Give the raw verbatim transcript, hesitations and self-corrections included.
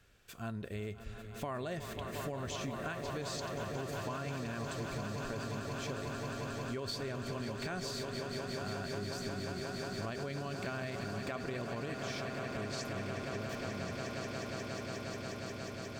and a far-left former student activist, both vying now to become president of Chile. José Antonio Caz uh, is the right-wing one guy, and Gabriel Boric is the left-wing one.